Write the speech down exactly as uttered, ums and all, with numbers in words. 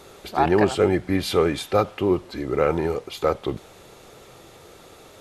Njemu sam i pisao i statut i branio statut.